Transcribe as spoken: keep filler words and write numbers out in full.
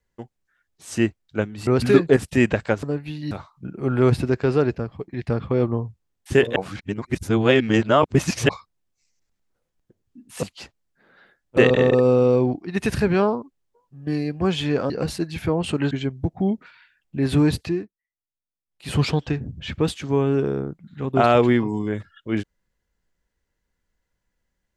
Non, c'est la musique, L'O S T, l'O S T da casa. mon avis, l'O S T d'Akaza, il était incro- il était incroyable, hein. C'est, Oh, mais non, c'est vrai, mais non, mais c'est c'est- c'est- Euh, il était très bien, mais moi j'ai un assez différent sur les que j'aime beaucoup les O S T qui sont chantés. Je sais pas si tu vois euh, le genre d'O S T que Ah je oui, parle. oui, oui. Oui,